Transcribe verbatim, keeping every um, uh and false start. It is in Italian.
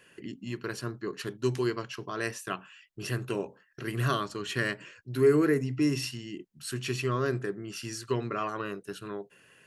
I io per esempio, cioè dopo che faccio palestra mi sento rinato, cioè due ore di pesi successivamente mi si sgombra la mente, sono